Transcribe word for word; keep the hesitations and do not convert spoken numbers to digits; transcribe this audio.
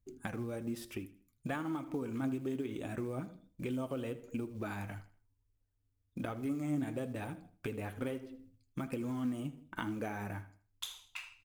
Arua District. Dano mapol ma gibedo i Arua giloko leb luk bara. Dok gingen adada pi dek rec ma kilwongo ni Angara.